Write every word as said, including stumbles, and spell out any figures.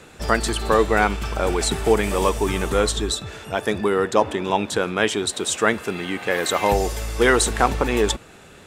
Apprentice program, uh, we're supporting the local universities. I think we're adopting long-term measures to strengthen the U K as a whole. We're as a company is